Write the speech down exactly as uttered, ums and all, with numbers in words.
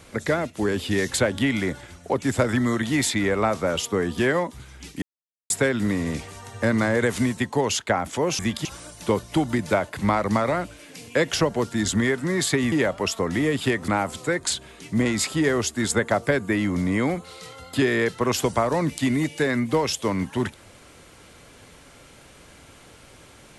που έχει εξαγγείλει ότι θα δημιουργήσει η Ελλάδα στο Αιγαίο. Στέλνει ένα ερευνητικό σκάφος, το Τούμπιντακ Μάρμαρα, έξω από τη Σμύρνη σε ειδική αποστολή. Έχει εκναύτεξ με ισχύ έως τις δεκαπέντε Ιουνίου και προς το παρόν κινείται εντός των Τουρκικών.